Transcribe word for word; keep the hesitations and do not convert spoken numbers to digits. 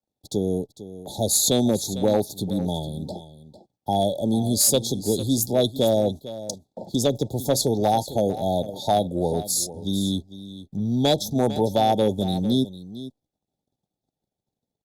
has so much wealth to be mined. Uh, I mean, he's such a great. He's like uh, he's like the Professor Lockhart at Hogwarts. The much more bravado than he needs.